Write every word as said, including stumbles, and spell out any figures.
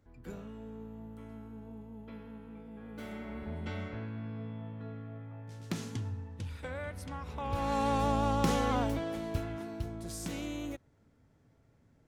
Go. It hurts my heart.